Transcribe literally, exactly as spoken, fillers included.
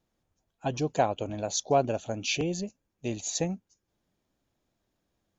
Ha giocato nella squadra francese del St.